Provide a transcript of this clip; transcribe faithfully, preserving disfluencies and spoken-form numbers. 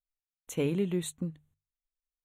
talelysten,